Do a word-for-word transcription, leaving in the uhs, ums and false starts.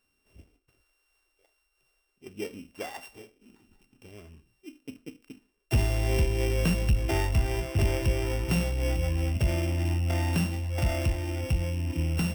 You're getting gassed. Damn.